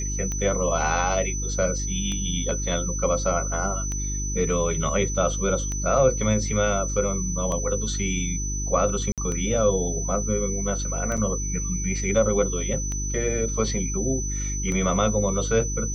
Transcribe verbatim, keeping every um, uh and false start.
gente a robar y cosas así, y al final nunca pasaba nada. Pero y no, yo estaba súper asustado, es que más encima fueron, no me acuerdo si cuatro o cinco días o más de una semana, no, ni, ni siquiera recuerdo bien, que fue sin luz, y mi mamá como no se despertó